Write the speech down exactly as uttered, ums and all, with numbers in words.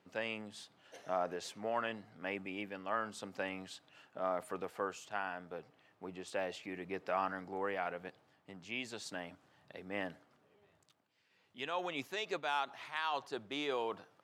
things uh, this morning, maybe even learn some things uh, for the first time, but we just ask you to get the honor and glory out of it. In Jesus' name, amen. You know, when you think about how to build